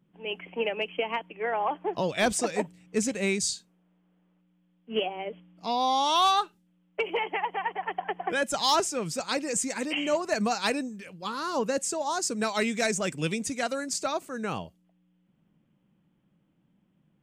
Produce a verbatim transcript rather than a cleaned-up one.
makes, you know, makes you a happy girl. Oh, absolutely. Is it Ace? Yes. Aww. That's awesome. So I didn't see. I didn't know that. I didn't. Wow, that's so awesome. Now, are you guys like living together and stuff, or no?